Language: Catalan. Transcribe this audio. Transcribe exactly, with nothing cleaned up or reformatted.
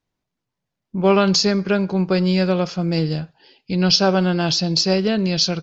Volen sempre en companyia de la femella, i no saben anar sense ella ni a cercar.